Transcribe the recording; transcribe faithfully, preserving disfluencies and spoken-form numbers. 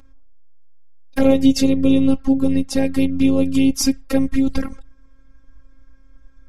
Родители были напуганы тягой Билла Гейтса к компьютерам.